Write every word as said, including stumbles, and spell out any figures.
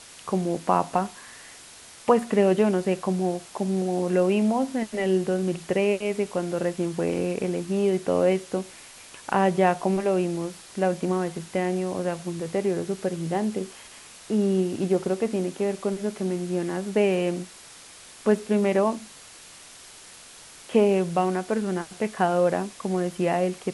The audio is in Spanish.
como papa, pues creo yo, no sé, como, como lo vimos en el dos mil trece, cuando recién fue elegido y todo esto, allá como lo vimos la última vez este año, o sea, fue un deterioro súper gigante. Y, y yo creo que tiene que ver con eso que mencionas de, pues primero que va una persona pecadora, como decía él, que